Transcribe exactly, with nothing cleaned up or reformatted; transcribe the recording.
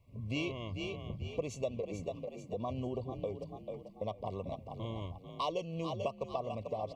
die, die president de man nodig uit in het parlement. Alle nieuwbakken parlementariërs